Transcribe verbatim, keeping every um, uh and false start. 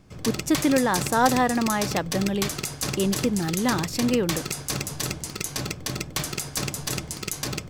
ഉച്ചത്തിലുള്ള അസാധാരണമായ ശബ്ദങ്ങളിൽ എനിക്ക് നല്ല ആശങ്കയുണ്ട്.